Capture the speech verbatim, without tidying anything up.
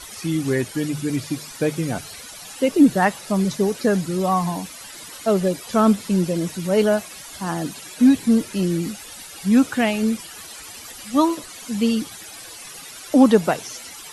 see where twenty twenty-six is taking us. Stepping back from the short-term brouhaha over Trump in Venezuela and Putin in Ukraine, will the order-based